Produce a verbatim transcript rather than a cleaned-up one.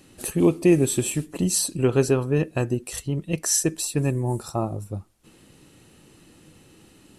La cruauté de ce supplice le réservait à des crimes exceptionnellement graves.